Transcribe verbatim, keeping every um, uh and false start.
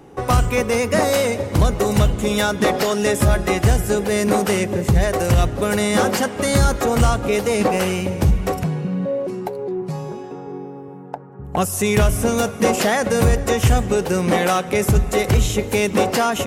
पाके दे गए मधुमक्खियां दे टोले साडे जज्बे नू देख शहद अपने छत्तियां चों ला के दे गए। असी रस अते शहद विच शब्द मिला के सुच्चे इश्के दी चाश